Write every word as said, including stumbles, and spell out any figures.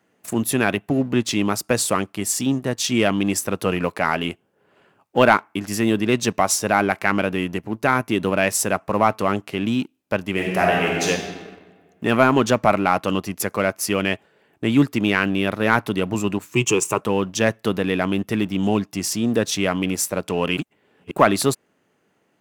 funzionari pubblici, ma spesso anche sindaci e amministratori locali. Ora il disegno di legge passerà alla Camera dei Deputati e dovrà essere approvato anche lì per diventare legge. Ne avevamo già parlato a Notizia Colazione. Negli ultimi anni il reato di abuso d'ufficio è stato oggetto delle lamentele di molti sindaci e amministratori, i quali sostengono